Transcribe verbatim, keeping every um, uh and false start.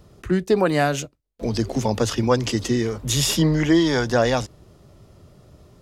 Plus témoignage. On découvre un patrimoine qui était dissimulé derrière